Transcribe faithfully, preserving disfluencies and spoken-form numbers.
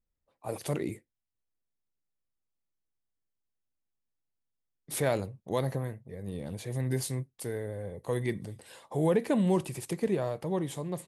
هتختار ايه؟ فعلا وانا كمان يعني انا شايف ان ديس نوت قوي جدا. هو ريكا مورتي تفتكر يعتبر يصنف